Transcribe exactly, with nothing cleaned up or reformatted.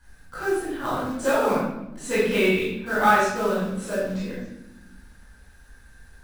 "Cousin Helen, don't," said Katy, her eyes filling with sudden tears.